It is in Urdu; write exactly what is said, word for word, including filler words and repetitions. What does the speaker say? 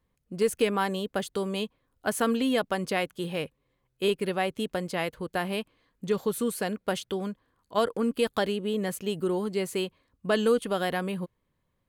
جس کے معنی پشتو میں اسمبلی یا پنچایت کی ہے ایک روایتی پنچایت ہوتا ہے جو خصوصاً پشتون اور ان کے قریبی نسلی گروہ جیسے بلوچ وغیرہ میں ہوتا ہے۔